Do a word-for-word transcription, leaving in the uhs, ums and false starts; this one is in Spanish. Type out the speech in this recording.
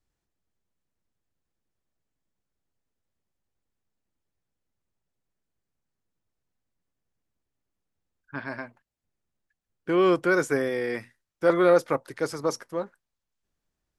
¿Tú, tú eres de... ¿Tú alguna vez practicaste básquetbol?